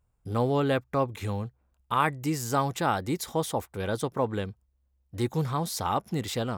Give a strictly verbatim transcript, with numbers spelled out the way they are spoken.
नवो लॅपटॉप घेवन आठ दीस जावंच्या आदींच हो सॉफ्टवॅराचो प्रॉब्लेम, देखून हांव साप निरशेलां.